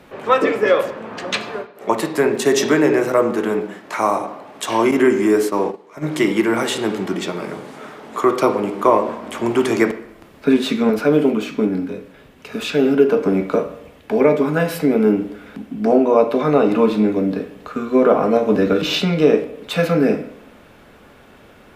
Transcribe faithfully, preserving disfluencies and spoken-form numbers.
그만 찍으세요. 어쨌든 제 주변에 있는 사람들은 다 저희를 위해서 함께 일을 하시는 분들이잖아요. 그렇다 보니까 정도 되게 사실 지금 삼 일 정도 쉬고 있는데 계속 시간이 흐르다 보니까 뭐라도 하나 했으면은 무언가가 또 하나 이루어지는 건데 그거를 안 하고 내가 쉰 게 최선의